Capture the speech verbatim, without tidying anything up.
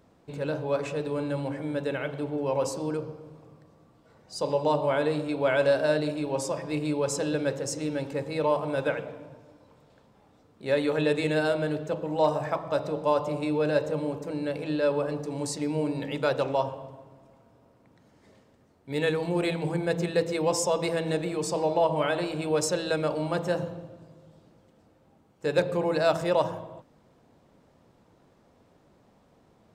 له وأشهد أن محمدًا عبده ورسوله صلى الله عليه وعلى آله وصحبه وسلم تسليمًا كثيرا. أما بعد، يا أيها الذين آمنوا اتقوا الله حق تقاته ولا تموتن إلا وأنتم مسلمون. عباد الله، من الأمور المهمة التي وصى بها النبي صلى الله عليه وسلم أمته تذكر الآخرة.